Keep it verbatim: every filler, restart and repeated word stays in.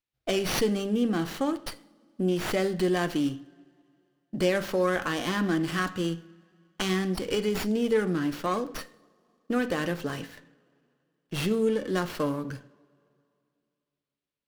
et ce n'est ni ma faute, ni celle de la vie. Therefore I am unhappy, and it is neither my fault, nor that of life. Jules Laforgue.